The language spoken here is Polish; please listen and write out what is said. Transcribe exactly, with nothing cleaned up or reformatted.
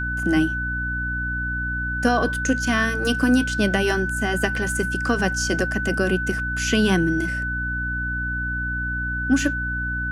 To odczucia niekoniecznie dające zaklasyfikować się do kategorii tych przyjemnych. Muszę